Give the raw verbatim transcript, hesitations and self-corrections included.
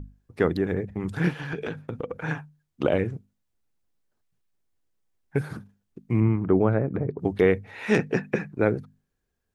kiểu như thế. Đấy. Ừ, đúng rồi đấy, đấy, ok. Dạ,